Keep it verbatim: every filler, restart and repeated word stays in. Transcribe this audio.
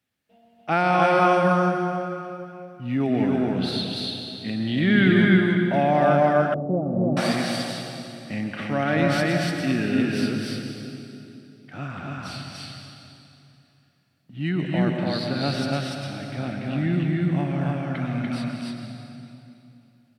Our, yours, and you are Christ, and Christ is God's. You are possessed by God. You are God's.